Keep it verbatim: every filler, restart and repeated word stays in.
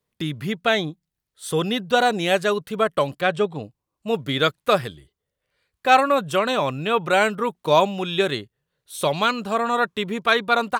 TV. ପାଇଁ Sony ଦ୍ୱାରା ନିଆଯାଉଥିବା ଟଙ୍କା ଯୋଗୁଁ ମୁଁ ବିରକ୍ତ ହେଲି, କାରଣ ଜଣେ ଅନ୍ୟ ବ୍ରାଣ୍ଡରୁ କମ୍ ମୂଲ୍ୟରେ ସମାନ ଧରଣର ଟି.ଭି. ପାଇପାରନ୍ତା।